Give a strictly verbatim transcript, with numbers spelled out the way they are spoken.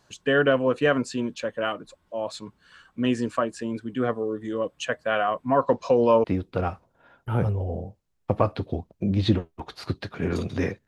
Daredevil. If you haven't seen it, check it out. It's awesome. Amazing fight scenes. We do have a review up. Check that out. Marco Polo. って言ったら、はい、あのパパッとこう議事録作ってくれるんで、